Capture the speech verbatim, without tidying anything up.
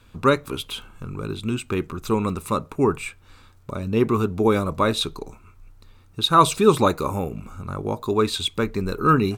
breakfast and read his newspaper thrown on the front porch by a neighborhood boy on a bicycle. His house feels like a home, and I walk away suspecting that Ernie